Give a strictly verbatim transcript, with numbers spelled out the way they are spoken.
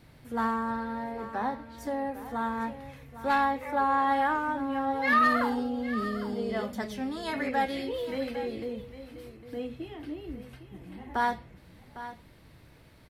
Fly, butterfly, fly, fly on your knee. Touch your knee, everybody. Lay, lay, lay, lay here, lay. But, but.